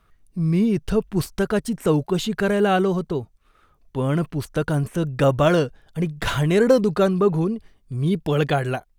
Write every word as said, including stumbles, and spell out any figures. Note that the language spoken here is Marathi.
मी इथं पुस्तकाची चौकशी करायला आलो होतो, पण पुस्तकांचं गबाळं आणि घाणेरडं दुकान बघून मी पळ काढला.